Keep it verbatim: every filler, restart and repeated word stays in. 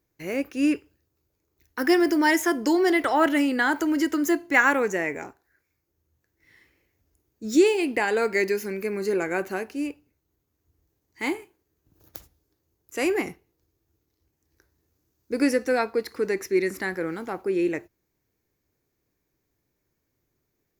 है कि अगर मैं तुम्हारे साथ दो मिनट और रही ना तो मुझे तुमसे प्यार हो जाएगा। ये एक डायलॉग है जो सुन के मुझे लगा था कि हैं सही में, बिकॉज जब तक आप कुछ खुद एक्सपीरियंस ना करो ना तो आपको यही लगता